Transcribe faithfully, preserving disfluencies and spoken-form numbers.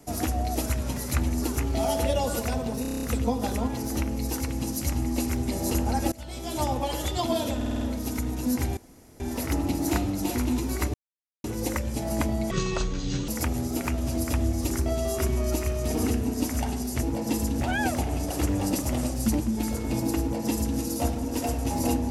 Ahora quiero sacar un poquito de conga, ¿no? Para que el niño no, para que el niño huele.